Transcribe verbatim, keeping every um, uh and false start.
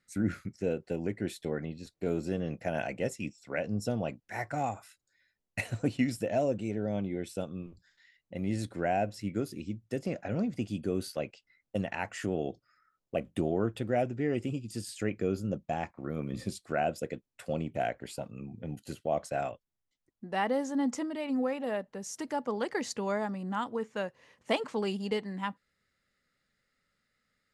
through the the liquor store, and he just goes in and kind of, I guess he threatens them like, back off, I'll use the alligator on you or something. And he just grabs, he goes, he doesn't, I don't even think he goes like an actual like door to grab the beer. I think he just straight goes in the back room and just grabs like a twenty pack or something and just walks out. That is an intimidating way to, to stick up a liquor store. I mean, not with the, thankfully he didn't have